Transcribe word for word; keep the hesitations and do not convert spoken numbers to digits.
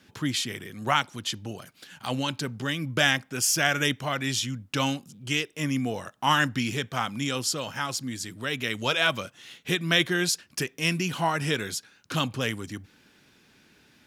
Appreciate it and rock with your boy. I want to bring back the Saturday parties you don't get anymore. R and B, hip hop, neo soul, house music, reggae, whatever. Hit makers to indie hard hitters. Come play with you.